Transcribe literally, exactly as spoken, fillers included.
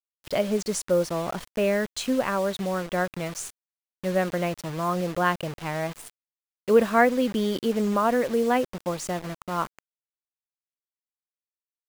at his disposal a fair two hours more of darkness. November nights are long and black in Paris. It would hardly be even moderately light before seven o'clock.